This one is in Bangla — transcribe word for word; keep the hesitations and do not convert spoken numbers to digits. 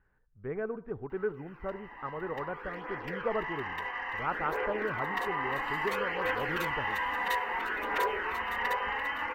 বেঙ্গালুরুতে হোটেলের রুম সার্ভিস আমাদের অর্ডারটা আনতে দিন কভার করে দিল। রাত আটটায় হাজির করলো, আর সেই জন্য আমার বড় রুমটা হয়েছে।